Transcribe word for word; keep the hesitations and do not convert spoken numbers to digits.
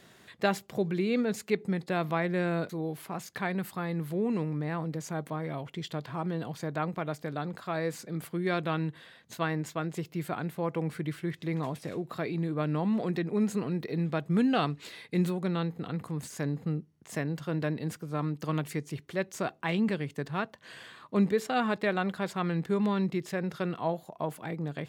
Das Problem, es gibt mittlerweile so fast keine freien Wohnungen mehr und deshalb war ja auch die Stadt Hameln auch sehr dankbar, dass der Landkreis im Frühjahr dann zweiundzwanzig die Verantwortung für die Flüchtlinge aus der Ukraine übernommen und in Unsen und in Bad Münder in sogenannten Ankunftszentren Zentren dann insgesamt dreihundertvierzig Plätze eingerichtet hat. Und bisher hat der Landkreis Hameln-Pyrmont die Zentren auch auf eigene Rechnung